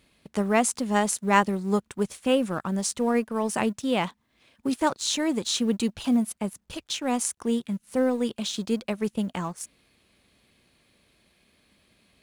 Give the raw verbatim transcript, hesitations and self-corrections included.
The rest of us rather looked with favor on the Story Girl's idea. We felt sure that she would do penance as picturesquely and thoroughly as she did everything else.